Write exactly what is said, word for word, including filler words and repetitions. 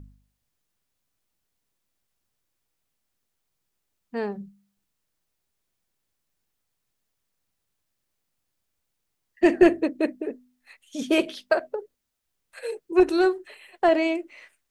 हाँ। ये क्या मतलब? अरे